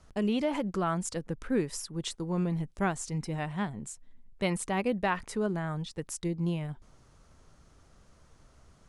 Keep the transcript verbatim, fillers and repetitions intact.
Anita had glanced at the proofs which the woman had thrust into her hands, then staggered back to a lounge that stood near.